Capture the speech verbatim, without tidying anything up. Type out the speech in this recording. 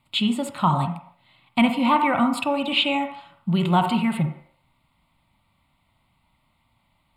Jesus Calling. And if you have your own story to share, we'd love to hear from you.